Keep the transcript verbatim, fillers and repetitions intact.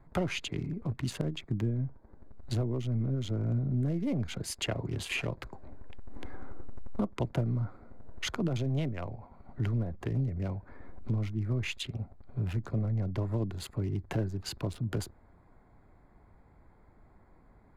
prościej opisać, gdy założymy, że największe z ciał jest w środku. A potem szkoda, że nie miał lunety, nie miał możliwości wykonania dowodu swojej tezy w sposób bezpośredni.